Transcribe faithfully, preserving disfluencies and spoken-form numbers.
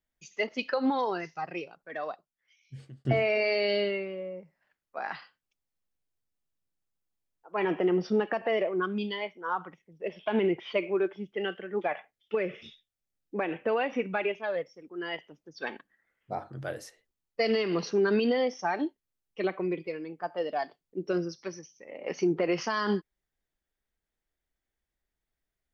Viste así como de para arriba, pero bueno. Eh, buah. Bueno, tenemos una catedral, una mina de nada, pero es que eso también es- seguro existe en otro lugar. Pues, bueno, te voy a decir varias a ver si alguna de estas te suena. Va, me parece. Tenemos una mina de sal que la convirtieron en catedral. Entonces, pues es, es interesante.